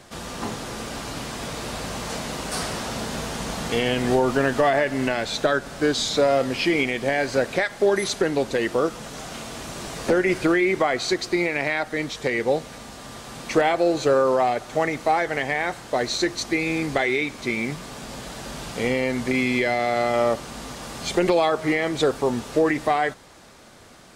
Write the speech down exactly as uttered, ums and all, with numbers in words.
And we're going to go ahead and uh, start this uh, machine. It has a Cat forty spindle taper, thirty-three by sixteen and a half inch table. Travels are uh, twenty-five and a half by sixteen by eighteen. And the uh, spindle R P Ms are from forty-five